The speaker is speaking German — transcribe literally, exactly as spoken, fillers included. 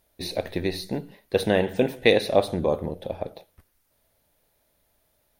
Aktivisten, das nur einen fünf PS Außenbordmotor hat.